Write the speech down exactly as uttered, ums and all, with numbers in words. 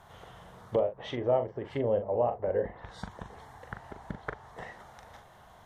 But she's obviously feeling a lot better.